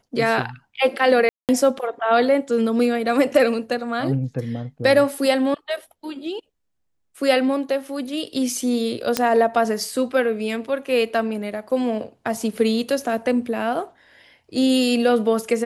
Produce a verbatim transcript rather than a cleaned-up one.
Ya Sí, el calor era insoportable, entonces no me iba a ir a meter en un a termal. un termal, claro. Pero fui al monte Fuji, fui al monte Fuji y sí, o sea, la pasé súper bien porque también era como así frío, estaba templado y los bosques